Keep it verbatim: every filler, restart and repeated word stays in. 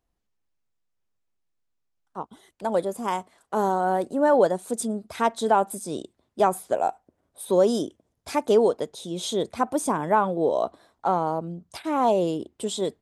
好，那我就猜，呃，因为我的父亲他知道自己要死了，所以他给我的提示，他不想让我，呃，太就是